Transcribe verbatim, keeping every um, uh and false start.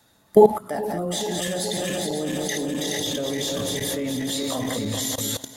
Book that most interesting stories to interest those of the famous authors.